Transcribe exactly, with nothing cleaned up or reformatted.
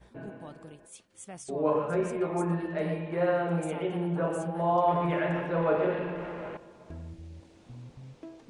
وخير الأيام عند الله عز وجل